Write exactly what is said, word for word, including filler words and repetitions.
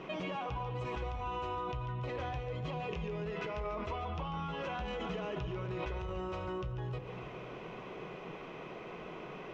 Ella música, era ella iónica, papá era ella iónica.